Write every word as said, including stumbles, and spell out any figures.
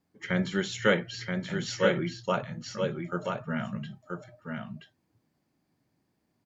Transverse stripes, transverse slightly flat and slightly flat ground, perfect ground.